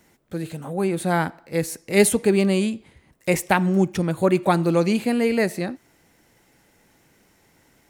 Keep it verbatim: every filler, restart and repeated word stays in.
Pues dije, no, güey, o sea, es, eso que viene ahí está mucho mejor. Y cuando lo dije en la iglesia,